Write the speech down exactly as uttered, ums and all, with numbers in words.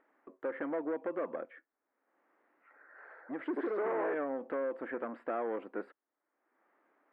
To się mogło podobać. Nie wszyscy rozumieją to, co się tam stało, że to jest